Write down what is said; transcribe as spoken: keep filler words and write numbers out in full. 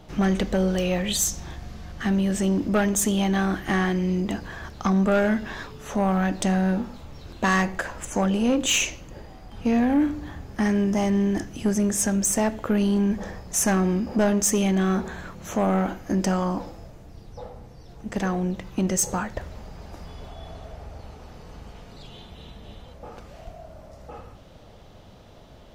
multiple layers. I'm using burnt sienna and umber for the back foliage here, and then using some sap green, some burnt sienna for the ground in this part.